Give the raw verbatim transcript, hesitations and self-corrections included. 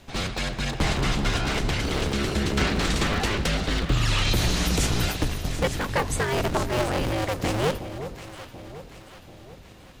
Let's welcome Sai, the popular leader of the